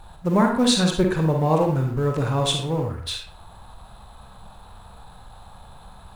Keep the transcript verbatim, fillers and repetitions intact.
The Marquess has become a model member of the House of Lords.